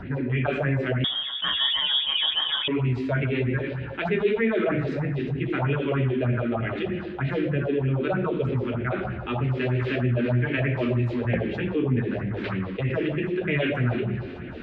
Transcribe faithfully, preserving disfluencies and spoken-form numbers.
data science असे वेगवेगळ्या branches आहेत जिथे चांगल्या कॉलेज विद्यार्थ्यांना वाटायचे अशा विद्यार्थ्यांना लवकरात लवकर संपर्क आपण त्या विद्यार्थ्यांना डायरेक्ट कॉलेजेसमध्ये ऍडमिशन करून देत आहे. याच्या व्यतिरिक्त काही अडचण आली